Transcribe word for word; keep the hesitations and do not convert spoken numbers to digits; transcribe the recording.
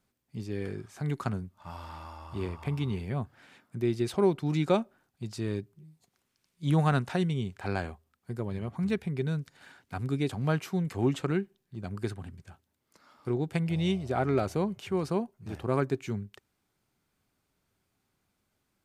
이제 상륙하는 아... 예, 펭귄이에요. 근데 이제 서로 둘이가 이제 이용하는 타이밍이 달라요. 그러니까 뭐냐면 황제 펭귄은 남극의 정말 추운 겨울철을 이 남극에서 보냅니다. 그리고 펭귄이 오... 이제 알을 낳아서 키워서 네. 이제 돌아갈 때쯤